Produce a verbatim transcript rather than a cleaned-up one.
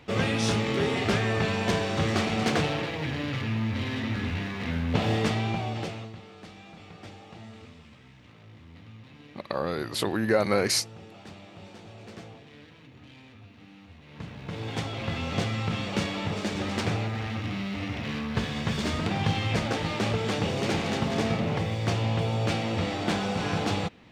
All right, so what you got next?